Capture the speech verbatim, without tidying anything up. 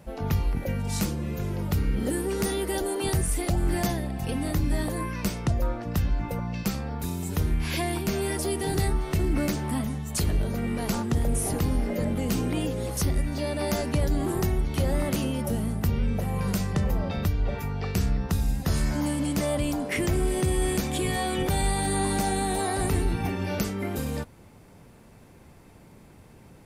눈을 감으면 생각이 난다. 헤어지던 아픔보다 처음 만난 순간들이 잔잔하게 물결이 된다. 눈이 내린 그 겨울날